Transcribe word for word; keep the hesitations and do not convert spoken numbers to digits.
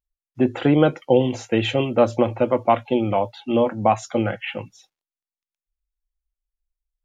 The TriMet-owned station does not have a parking lot nor bus connections.